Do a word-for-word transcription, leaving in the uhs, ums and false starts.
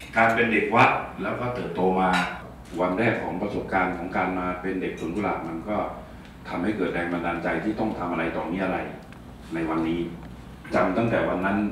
การเป็นเด็กวัดแล้วก็เติบโตมาวันแรกของประสบการณ์ของการมาเป็นเด็กสวนกุหลาบมันก็ทำให้เกิดแรงบันดาลใจที่ต้องทำอะไรต่อมีอะไรในวันนี้จำตั้งแต่วันนั้น